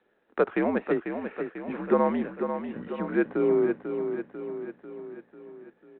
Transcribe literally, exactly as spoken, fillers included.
Patreon, mais c'est Patreon, mais Patreon, je vous le donne en mille, je vous le donne en mille. Si vous êtes, euh, vous êtes, euh, vous êtes, euh, vous êtes, euh,